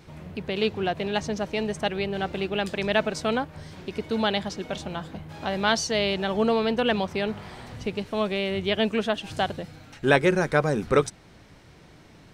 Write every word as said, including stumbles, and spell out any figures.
y película. Tienes la sensación de estar viendo una película en primera persona y que tú manejas el personaje. Además, eh, en algunos momentos la emoción sí que es como que llega incluso a asustarte. La guerra acaba el próximo